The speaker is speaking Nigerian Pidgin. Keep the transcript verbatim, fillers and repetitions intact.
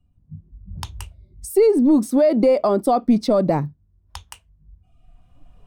six books wey dey on top each other.